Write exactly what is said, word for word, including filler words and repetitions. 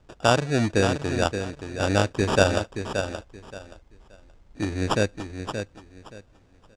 tarkenteltuja tänä kesänä. Yhdessä, yhdessä, yhdessä.